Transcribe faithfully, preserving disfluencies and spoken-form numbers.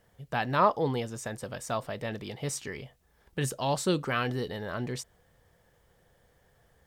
that not only has a sense of a self-identity in history, but is also grounded in an understanding